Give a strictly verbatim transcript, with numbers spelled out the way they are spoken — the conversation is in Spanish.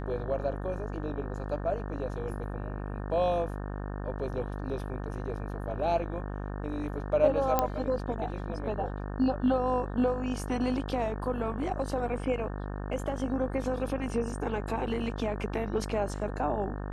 puedes guardar cosas y los vuelves a tapar y pues ya se vuelve como un puff, o pues los, los juntas y ya es un sofá largo. Y pues para pero, los apartamentos pero espera, pequeños es espera. ¿Lo, lo, ¿Lo viste en el IKEA de Colombia? O sea, me refiero, ¿estás seguro que esas referencias están acá en el IKEA que te los queda cerca o...?